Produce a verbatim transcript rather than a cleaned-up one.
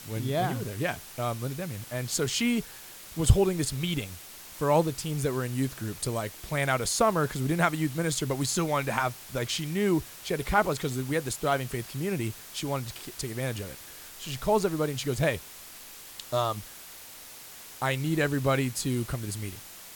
when, yeah. when you were there. Yeah, um, Linda Demian. And so she was holding this meeting for all the teams that were in youth group to like plan out a summer because we didn't have a youth minister, but we still wanted to have, like she knew she had to capitalize because we had this thriving faith community. She wanted to k- take advantage of it. So she calls everybody and she goes, hey, um, I need everybody to come to this meeting.